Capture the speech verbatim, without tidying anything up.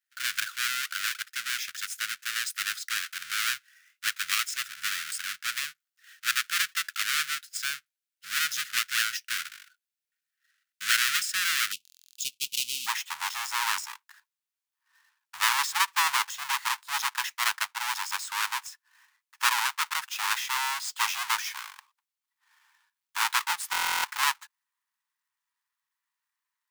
K vrcholu a nejaktivnější představitelé stavovského odboje jako Václav Vilém z Roupova nebo politik a vojevůdce Jindřich Matyáš Turn. Janu Jesárovi před Petrady ještě vyřízel jazyk. Velmi smutný byl příběh rytíře Kašpara Kaprýře ze Sulevic, který na Petrovčí lešení stěží došel. Tento úctný kmet